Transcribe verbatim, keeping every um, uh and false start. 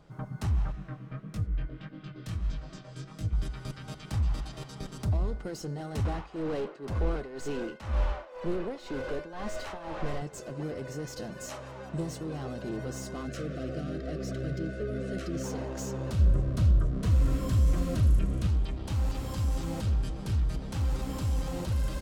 All personnel evacuate to Corridor Z. We wish you good last five minutes of your existence. This reality was sponsored by God X twenty-four fifty-six.